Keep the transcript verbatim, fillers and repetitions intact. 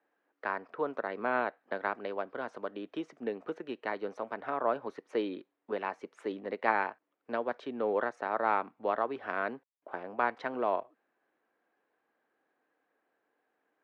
การท่วนไตรมาสนะครับในวันพฤหัสบดีที่สิบเอ็ดพฤศจิกายนสองพันห้าร้อยหกสิบสี่เวลา สิบสี่นาฬิกา ณ วัดชิโนรสารามวรวิหารแขวงบ้านช่างหล่อ